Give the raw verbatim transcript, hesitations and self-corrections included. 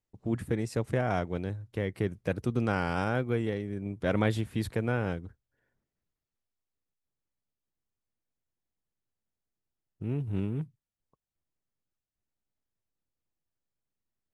O diferencial foi a água, né? Que, é- que era tudo na água e aí era mais difícil que na água. Uhum.